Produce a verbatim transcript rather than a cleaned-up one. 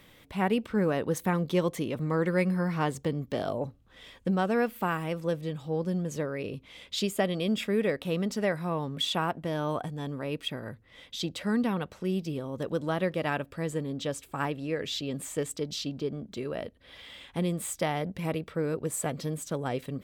Patty Pruitt was found guilty of murdering her husband, Bill. The mother of five lived in Holden, Missouri. She said an intruder came into their home, shot Bill, and then raped her. She turned down a plea deal that would let her get out of prison in just five years. She insisted she didn't do it. And instead, Patty Pruitt was sentenced to life in